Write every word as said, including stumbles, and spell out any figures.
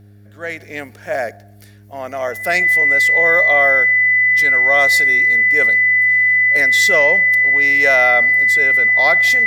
great impact on our thankfulness or our generosity in giving. And so we, um, instead of an auction,